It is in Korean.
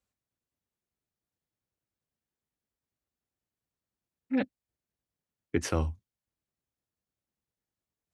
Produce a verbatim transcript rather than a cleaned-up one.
그쵸.